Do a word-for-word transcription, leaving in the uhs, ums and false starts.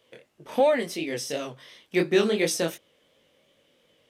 pouring into yourself. You're building yourself